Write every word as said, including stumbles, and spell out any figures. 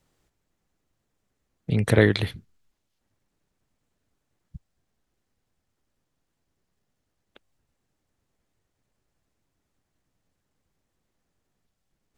Increíble.